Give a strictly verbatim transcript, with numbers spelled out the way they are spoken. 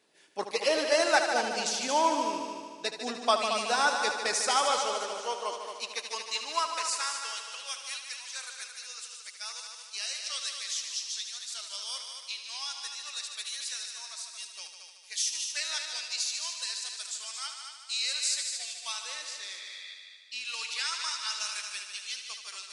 Porque Él ve la condición de culpabilidad que pesaba sobre nosotros y que continúa pesando en todo aquel que no se ha arrepentido de sus pecados y ha hecho de Jesús su Señor y Salvador y no ha tenido la experiencia del nuevo nacimiento. Jesús ve la condición de esa persona y Él se compadece y lo llama al arrepentimiento, pero el